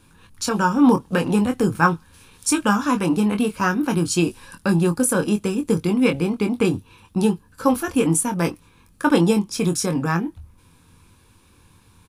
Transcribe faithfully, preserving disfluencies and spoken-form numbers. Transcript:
Trong đó một bệnh nhân đã tử vong. Trước đó, hai bệnh nhân đã đi khám và điều trị ở nhiều cơ sở y tế từ tuyến huyện đến tuyến tỉnh, nhưng không phát hiện ra bệnh. Các bệnh nhân chỉ được chẩn đoán